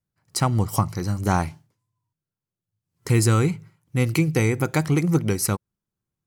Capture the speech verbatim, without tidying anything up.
trong một khoảng thời gian dài. Thế giới, nền kinh tế và các lĩnh vực đời sống